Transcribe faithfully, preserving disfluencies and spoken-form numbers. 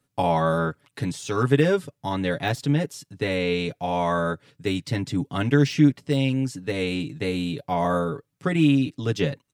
are conservative on their estimates. They are they tend to undershoot things. They they are pretty legit.